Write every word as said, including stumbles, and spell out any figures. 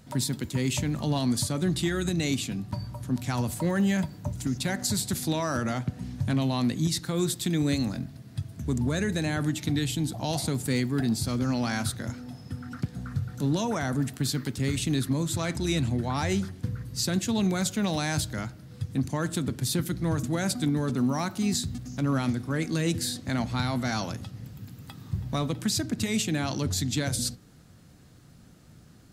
Precipitation along the southern tier of the nation, from California through Texas to Florida and along the East Coast to New England, with wetter than average conditions also favored in southern Alaska. Below average precipitation is most likely in Hawaii, central and western Alaska, in parts of the Pacific Northwest and northern Rockies, and around the Great Lakes and Ohio Valley. While the precipitation outlook suggests